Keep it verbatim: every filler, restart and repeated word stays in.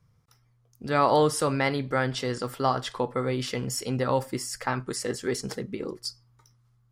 There are also many branches of large corporations in the office campuses recently built.